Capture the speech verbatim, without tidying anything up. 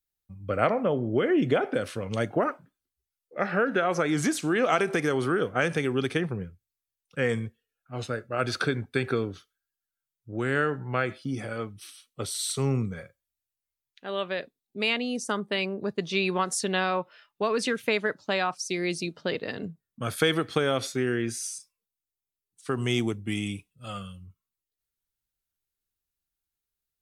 but I don't know where you got that from. Like, what? I heard that. I was like, is this real? I didn't think that was real. I didn't think it really came from him. And I was like, bro, I just couldn't think of where might he have assumed that. I love it. Manny something with a G wants to know, what was your favorite playoff series you played in? My favorite playoff series for me would be um,